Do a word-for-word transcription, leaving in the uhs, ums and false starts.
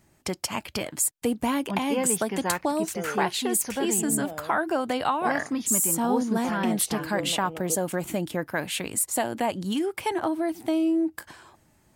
detectives. They bag Und eggs like gesagt, the twelve precious pieces of cargo they are. So let Instacart shoppers overthink your groceries so that you can overthink